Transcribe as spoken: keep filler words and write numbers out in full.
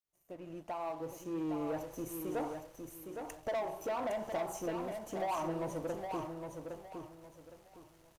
sterilità così artistica, artistica, però ultimamente, anzi nell'ultimo anno soprattutto,